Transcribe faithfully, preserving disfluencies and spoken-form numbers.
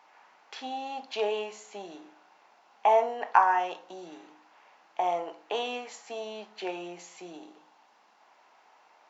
T J C, N I E, and A C J C.